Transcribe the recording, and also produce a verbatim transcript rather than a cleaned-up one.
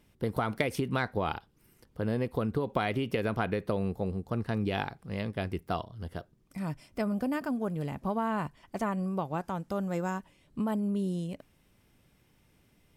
เป็นความใกล้ชิดมากกว่าเพราะฉะนั้นในคนทั่วไปที่จะสัมผัสโดยตรงคงค่อนข้างยากในการติดต่อนะครับค่ะแต่มันก็น่ากังวลอยู่แหละเพราะว่าอาจารย์บอกว่าตอนต้นไว้ว่ามันมี